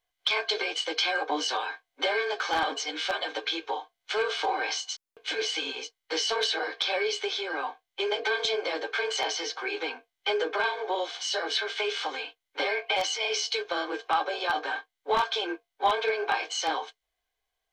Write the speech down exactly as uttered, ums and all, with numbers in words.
Captivates the terrible czar. There in the clouds in front of the people, through forests, through seas, the sorcerer carries the hero. In the dungeon there the princess is grieving, and the brown wolf serves her faithfully. There is a stupa with Baba Yaga, walking, wandering by itself.